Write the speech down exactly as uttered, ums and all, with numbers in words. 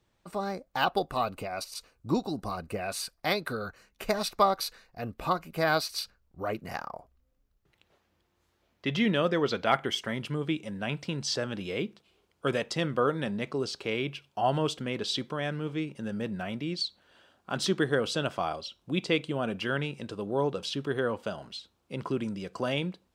Spotify, Apple Podcasts, Google Podcasts, Anchor, CastBox, and Pocket Casts right now. Did you know there was a Doctor Strange movie in nineteen seventy-eight? Or that Tim Burton and Nicolas Cage almost made a Superman movie in the mid nineties? On Superhero Cinephiles, we take you on a journey into the world of superhero films, including the acclaimed,